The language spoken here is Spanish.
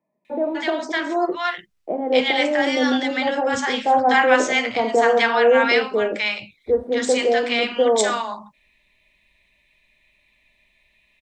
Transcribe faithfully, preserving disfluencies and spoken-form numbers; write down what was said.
¿Te gusta el fútbol? En el estadio donde menos vas a disfrutar va a ser en el Santiago Bernabéu porque yo siento que hay mucho,